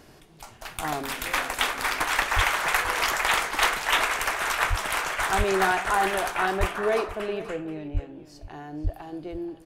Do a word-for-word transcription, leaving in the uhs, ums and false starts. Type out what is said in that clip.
Um, I mean, I, I'm, a, I'm a great believer in unions and, and in